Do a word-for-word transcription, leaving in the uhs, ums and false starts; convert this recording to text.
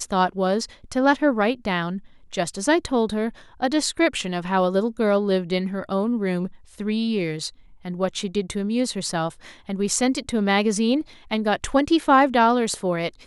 thought was to let her write down, just as I told her, a description of how a little girl lived in her own room three years, and what she did to amuse herself, and we sent it to a magazine and got twenty-five dollars for it.